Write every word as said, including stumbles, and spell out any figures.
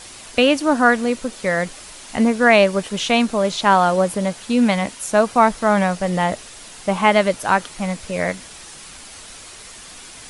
Spades were hurriedly procured, and the grave, which was shamefully shallow, was in a few minutes so far thrown open that the head of its occupant appeared.